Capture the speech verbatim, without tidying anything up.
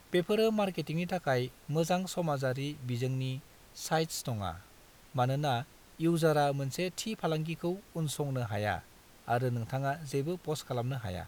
बेफोरो मार्केटिंनि थाखाय मोजां समाजारि बिजोंनि साइट्स नङा, मानोना इउजारा मोनसे थि फालांगिखौ उनसंनो हाया आरो नोंथाङा जेबो पस्ट खालामनो हाया।